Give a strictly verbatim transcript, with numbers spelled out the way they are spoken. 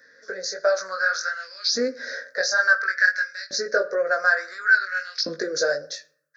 Principals models de negoci que s'han aplicat amb èxit al programari lliure durant els últims anys.